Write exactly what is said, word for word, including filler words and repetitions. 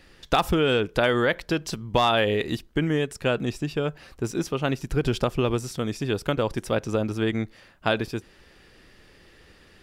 Staffel directed by, ich bin mir jetzt gerade nicht sicher, das ist wahrscheinlich die dritte Staffel, aber es ist noch nicht sicher, es könnte auch die zweite sein, deswegen halte ich es